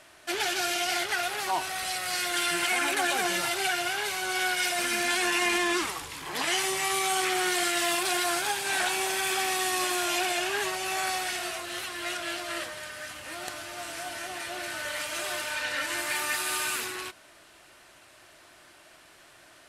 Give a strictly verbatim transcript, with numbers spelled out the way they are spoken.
好，你看看这半身了。